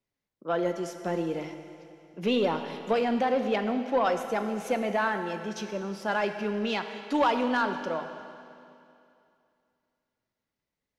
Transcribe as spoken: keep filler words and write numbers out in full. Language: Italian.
Vogliati sparire. Via, vuoi andare via? Non puoi, stiamo insieme da anni e dici che non sarai più mia. Tu hai un altro.